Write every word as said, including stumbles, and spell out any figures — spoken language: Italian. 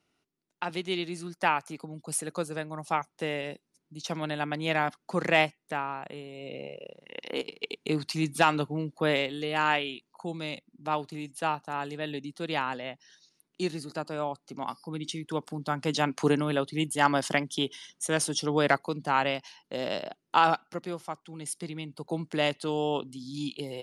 a vedere i risultati, comunque se le cose vengono fatte, diciamo, nella maniera corretta e, e, e utilizzando comunque l'A I come va utilizzata a livello editoriale, il risultato è ottimo. Come dicevi tu, appunto, anche Gian, pure noi la utilizziamo, e Frankie, se adesso ce lo vuoi raccontare, eh, ha proprio fatto un esperimento completo di, eh,